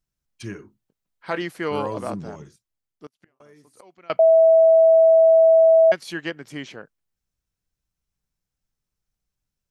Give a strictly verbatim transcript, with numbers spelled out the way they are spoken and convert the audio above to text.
Two. How do you feel Girls about that? Boys. Let's be honest. Let's open up. You're getting a t-shirt.